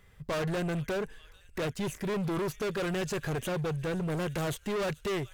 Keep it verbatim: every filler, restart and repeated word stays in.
पाडल्यानंतर त्याची स्क्रीन दुरुस्त करण्याच्या खर्चाबद्दल मला धास्ती वाटते.